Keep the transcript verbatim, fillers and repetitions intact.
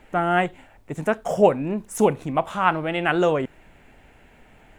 ตายเดี๋ยวฉันจะขนส่วนหิมพานต์ไว้ในนั้นเลย